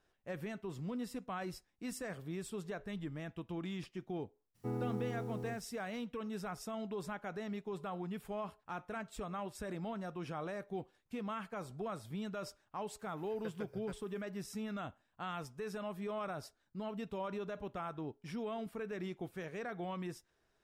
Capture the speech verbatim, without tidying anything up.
eventos municipais e serviços de atendimento turístico. Também acontece a entronização dos acadêmicos da Unifor, a tradicional cerimônia do jaleco, que marca as boas-vindas aos calouros do curso de medicina, às dezenove horas, no auditório deputado João Frederico Ferreira Gomes,